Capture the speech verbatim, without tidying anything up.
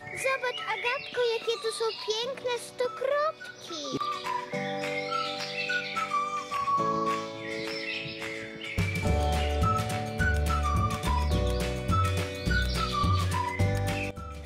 Zobacz, Agatko, jakie tu są piękne stokrotki.